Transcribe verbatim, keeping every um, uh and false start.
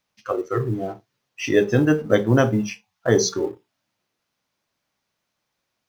California, she attended Laguna Beach High School.